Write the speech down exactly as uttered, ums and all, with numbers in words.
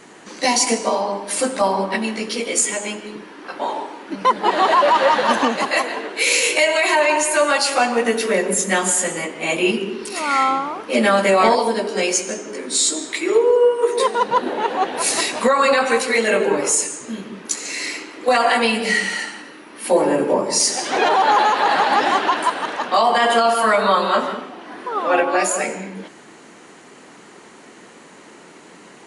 Basketball, football. I mean, the kid is having a ball. And we're having so much fun with the twins, Nelson and Eddie. Aww. You know, they're all over the place, but they're so cute. Growing up with three little boys. Well, I mean, four little boys. All that love for a mama. What a blessing.